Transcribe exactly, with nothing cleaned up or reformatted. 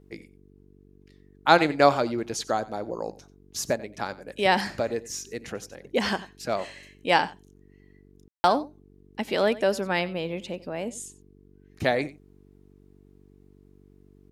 I don't even know how you would describe my world, spending time in it. Yeah. But it's interesting. Yeah. So. Yeah. Well, I feel like those were my major takeaways. Okay.